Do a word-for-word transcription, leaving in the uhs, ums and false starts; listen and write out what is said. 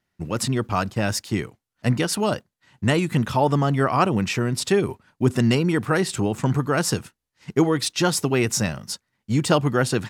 what's in your podcast queue. And guess what? Now you can call them on your auto insurance too with the Name Your Price tool from Progressive. It works just the way it sounds. You tell Progressive